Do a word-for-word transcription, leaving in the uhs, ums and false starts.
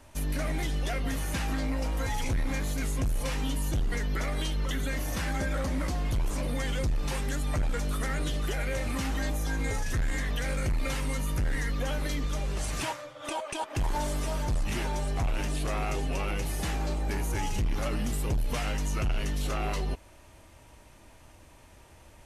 County, I be sippin' on Vaseline, that shit so funny. Sippin' bounty, is they say that I'm no. So where the fuck is by the chronic? Got that Rubens in the bag, got another one staying down me. Yeah, I ain't tried once. They say, yeah, how you so fine, 'cause I ain't tried once.